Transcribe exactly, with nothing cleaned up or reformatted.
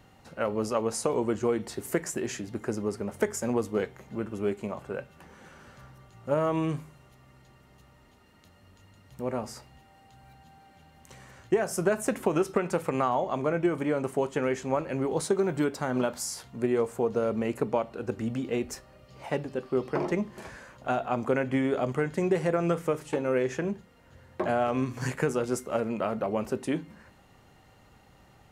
I was I was so overjoyed to fix the issues because it was going to fix and it was work. It was working after that. Um, what else? Yeah, so that's it for this printer for now. I'm going to do a video on the fourth generation one, and we're also going to do a time-lapse video for the MakerBot, the B B eight head that we're printing. Uh, I'm going to do, I'm printing the head on the fifth generation um, because I just, I, I, I wanted to.